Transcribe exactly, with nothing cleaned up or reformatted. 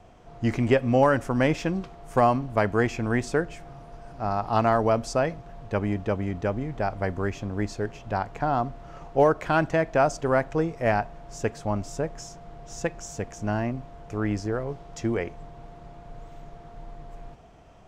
You can get more information from Vibration Research uh, on our website, w w w dot vibration research dot com, or contact us directly at six one six, six six nine, three zero two eight.